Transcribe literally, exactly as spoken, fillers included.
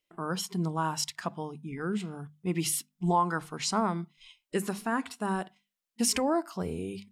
unearthed in the last couple years, or maybe longer for some, is the fact that historically,